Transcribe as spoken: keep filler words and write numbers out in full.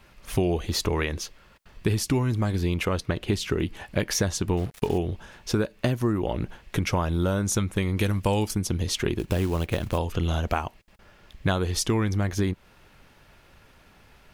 for historians. The Historians magazine tries to make history accessible for all, so that everyone can try and learn something and get involved in some history that they want to get involved and learn about. Now, the Historians magazine